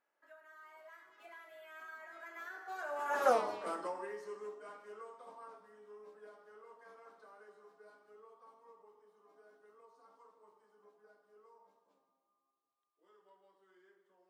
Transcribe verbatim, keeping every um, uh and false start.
Satu बीस रुपया kilo टमाटर बीस रुपया किलो कैरेट चालीस रुपया किलो तांदूळ बत्तीस रुपया किलो साखर पस्तीस रुपया किलो वर बाबा तो एक